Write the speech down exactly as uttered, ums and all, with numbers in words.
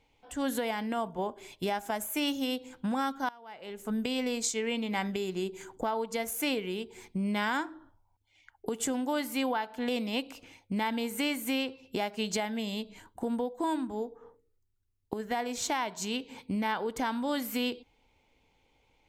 Tuzo ya Nobel ya fasihi mwaka wa elfu mbili ishirini na mbili kwa ujasiri na uchunguzi wa clinic na mizizi ya kijamii, kumbukumbu, udhalishaji na utambuzi